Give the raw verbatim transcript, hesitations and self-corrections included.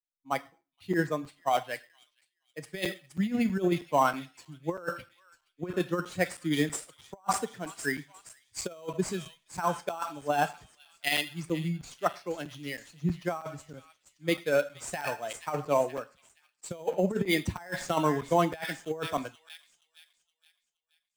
my peers on this project. It's been really, really fun to work with the Georgia Tech students across the country. So this is Hal Scott on the left, and he's the lead structural engineer. So his job is to make the, the satellite. How does it all work? So over the entire summer, we're going back and forth on the